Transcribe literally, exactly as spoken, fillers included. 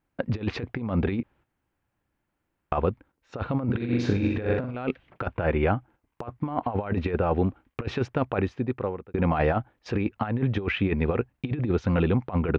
ജൽശക്തി മന്ത്രി റാവത്ത്, സഹമന്ത്രി ശ്രീ രത്തൻലാൽ കത്താരിയ, പത്മ അവാർഡ് ജേതാവും പ്രശസ്ത പരിസ്ഥിതി പ്രവർത്തകനുമായ ശ്രീ അനിൽ ജോഷി എന്നിവർ ഇരു ദിവസങ്ങളിലും പങ്കെടുക്കും.